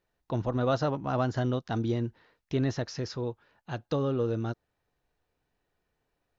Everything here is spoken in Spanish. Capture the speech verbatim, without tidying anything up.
Conforme vas avanzando, también tienes acceso a todo lo demás.